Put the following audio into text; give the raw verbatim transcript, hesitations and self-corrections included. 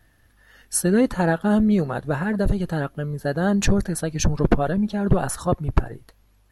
صدای ترقه هم می اومد و هر دفعه که ترقه می زدن چرت سگشون رو پاره می کرد و از خواب می پرید.